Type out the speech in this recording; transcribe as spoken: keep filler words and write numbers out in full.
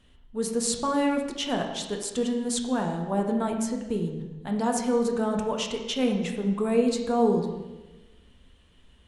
was the spire of the church that stood in the square where the knights had been, and as Hildegard watched it change from grey to gold,